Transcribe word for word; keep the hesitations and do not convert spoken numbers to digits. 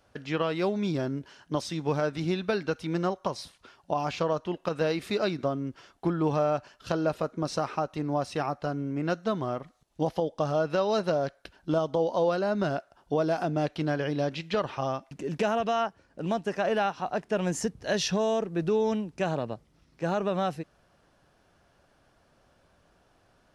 يجرى يوميا نصيب هذه البلدة من القصف وعشرات القذائف أيضا، كلها خلفت مساحات واسعة من الدمار. وفوق هذا وذاك لا ضوء ولا ماء ولا أماكن العلاج الجرحى. الكهرباء المنطقة لها أكثر من ست أشهر بدون كهرباء، كهرباء ما في.